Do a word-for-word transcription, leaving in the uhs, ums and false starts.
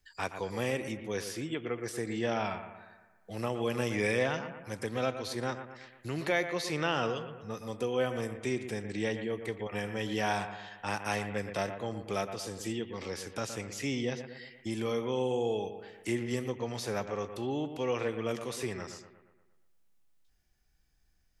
a comer y pues sí, yo creo que sería una buena idea meterme a la cocina. Nunca he cocinado, no, no te voy a mentir, tendría yo que ponerme ya a, a inventar con platos sencillos, con recetas sencillas y luego ir viendo cómo se da. Pero tú por lo regular cocinas.